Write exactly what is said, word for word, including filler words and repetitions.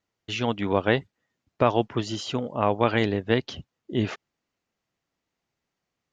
région du Waret, par opposition à Waret-l'Évêque et Font-l'Évêque.